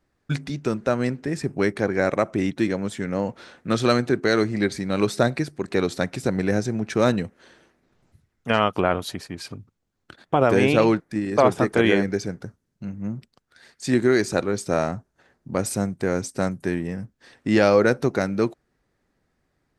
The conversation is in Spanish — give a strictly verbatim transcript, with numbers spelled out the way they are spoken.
ulti tontamente se puede cargar rapidito, digamos, si uno no solamente le pega a los healers, sino a los tanques, porque a los tanques también les hace mucho daño. Ah, claro, sí, sí, sí. Para Entonces esa mí ulti, está esa ulti de bastante carga bien bien. decente. Ujú. Sí, yo creo que Sarlo está bastante, bastante bien. Y ahora tocando